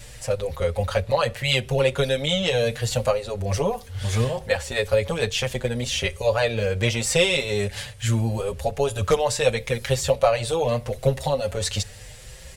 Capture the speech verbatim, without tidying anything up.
Ça donc euh, concrètement. Et puis pour l'économie, euh, Christian Parizeau, bonjour. Bonjour. Merci d'être avec nous. Vous êtes chef économiste chez Aurel B G C et je vous propose de commencer avec Christian Parizeau hein, pour comprendre un peu ce qui se passe.